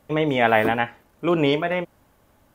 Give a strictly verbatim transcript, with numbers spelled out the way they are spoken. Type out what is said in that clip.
ไม่มีอะไรแล้วนะรุ่นนี้ไม่ได้